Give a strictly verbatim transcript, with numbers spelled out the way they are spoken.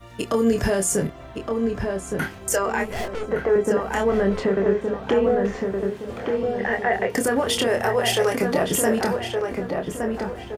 the only person, the only person. So I think that there is an element of gamer, because I watched a, I watched a, like a semi-doc, like a semi-doc.